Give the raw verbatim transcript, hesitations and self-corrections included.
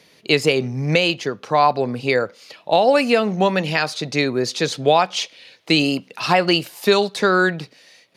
is a major problem here. All a young woman has to do is just watch the highly filtered